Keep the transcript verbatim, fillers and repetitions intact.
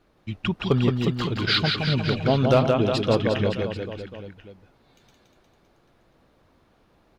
du tout premier titre de champion du Rwanda de l'histoire du club.